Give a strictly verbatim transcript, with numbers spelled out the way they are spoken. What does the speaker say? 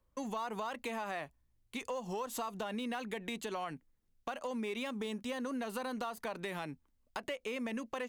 ਵਾਰ-ਵਾਰ ਕਿਹਾ ਹੈ ਕਿ ਉਹ ਹੋਰ ਸਾਵਧਾਨੀ ਨਾਲ ਗੱਡੀ ਚਲਾਉਣ, ਪਰ ਉਹ ਮੇਰੀਆਂ ਬੇਨਤੀਆਂ ਨੂੰ ਨਜ਼ਰਅੰਦਾਜ਼ ਕਰਦੇ ਹਨ ਅਤੇ ਇਹ ਮੈਨੂੰ ਪਰੇਸ਼ਾਨ